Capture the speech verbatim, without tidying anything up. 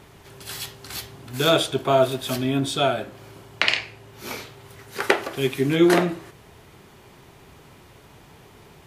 dust deposits on the inside. Take your new one,